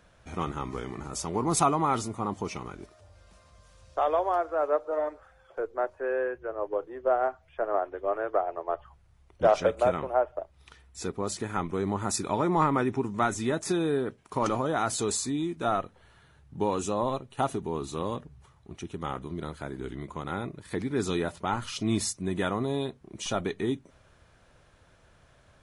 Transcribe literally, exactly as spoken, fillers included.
تهران همراهمون هستن. قربان سلام عرض میکنم، خوش آمدید. سلام عرض ادب دارم خدمت جناب عالی و شنوندگان برنامه‌تون. در خدمتتون هستم. سپاس که همراه ما هستید. آقای محمدی پور، وضعیت کالاهای اساسی در بازار، کف بازار، اونچه که مردم میرن خریداری میکنن، خیلی رضایت بخش نیست. نگران شب عید